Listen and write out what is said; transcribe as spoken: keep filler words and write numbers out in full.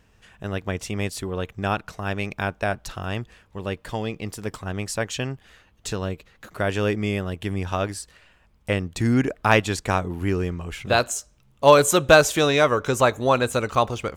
And like my teammates who were like not climbing at that time were like going into the climbing section to like congratulate me and like give me hugs. And dude, I just got really emotional. That's oh, it's the best feeling ever because like one, it's an accomplishment